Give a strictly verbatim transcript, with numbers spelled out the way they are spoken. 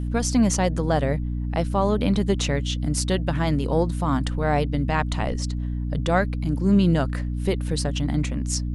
Thrusting aside the letter, I followed into the church and stood behind the old font where I had been baptized, a dark and gloomy nook fit for such an entrance.